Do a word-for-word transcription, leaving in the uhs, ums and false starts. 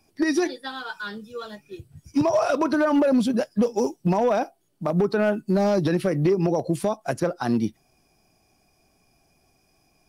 Lisa anji wana ti. Mawa botana mbale musu do mawa ba botana na Jennifer de moka kufa atikala Andy.